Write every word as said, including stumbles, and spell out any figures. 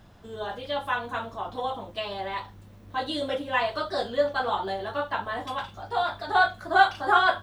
เบื่อที่จะฟังคำขอโทษของแกแล้วพอยืมไปทีไรก็เกิดเรื่องตลอดเลยแล้วก็กลับมาให้เขาว่าขอโทษขอโทษขอโทษขอโทษ